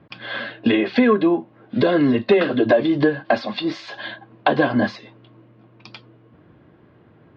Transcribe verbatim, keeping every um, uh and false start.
Les féodaux donnent les terres de David à son fils Adarnassé.